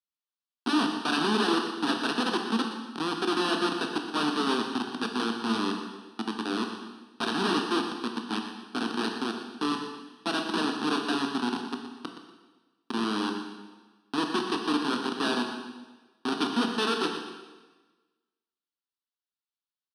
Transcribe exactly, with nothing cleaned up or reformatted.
Para mí la, la tarjeta de lectura no es una idea tonta que cuando la para mí la lectura para que la para que la lectura tan útil. No sé qué hacer con la sociedad. Lo que quiero hacer es